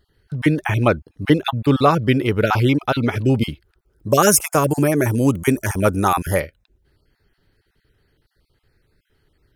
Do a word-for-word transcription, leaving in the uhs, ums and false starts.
بن احمد بن عبداللہ بن ابراہیم المحبوبی، بعض کتابوں میں محمود بن احمد نام ہے۔